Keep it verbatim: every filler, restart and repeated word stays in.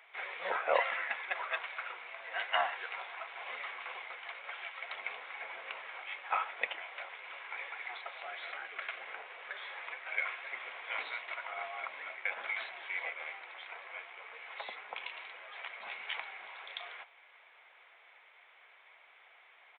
Oh, hell. Ah, thank you.